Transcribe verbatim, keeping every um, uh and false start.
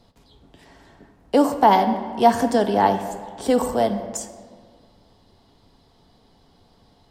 Uwchben, Iachadwriaeth, Lluwchwynt.